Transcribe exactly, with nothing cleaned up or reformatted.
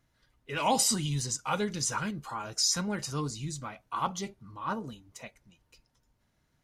It also uses other design products similar to those used by object modeling technique.